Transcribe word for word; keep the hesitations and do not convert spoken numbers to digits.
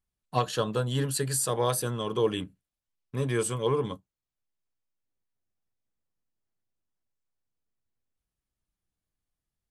Akşamdan yirmi sekiz sabaha senin orada olayım. Ne diyorsun, olur mu?